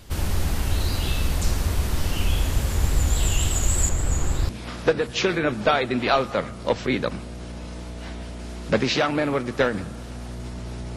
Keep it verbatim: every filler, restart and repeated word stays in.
That their children have died in the altar of freedom. But these young men were determined.